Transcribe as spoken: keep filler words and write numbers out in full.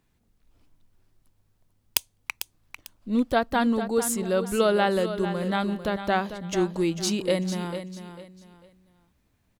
Nutata nogo si le blɔ la le dome na nutata dzogoe dzi enea.